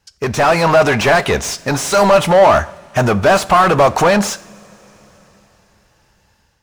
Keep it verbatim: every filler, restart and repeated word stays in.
Italian leather jackets, and so much more. And the best part about Quince?